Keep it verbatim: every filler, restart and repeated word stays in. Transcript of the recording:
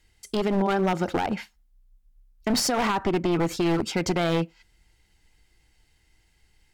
even more in love with life. I'm so happy to be with you here today.